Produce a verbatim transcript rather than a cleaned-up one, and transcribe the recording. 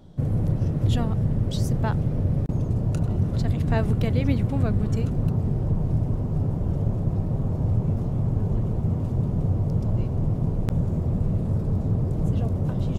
Genre, je sais pas. J'arrive pas à vous caler, mais du coup on va goûter. Attendez. C'est genre archi